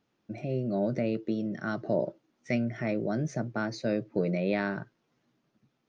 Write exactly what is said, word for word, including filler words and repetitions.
唔係我哋變阿婆，淨係搵十八歲陪你啊